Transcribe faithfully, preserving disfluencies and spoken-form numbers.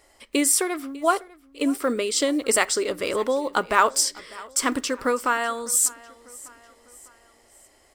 is sort of what information is actually available about temperature profiles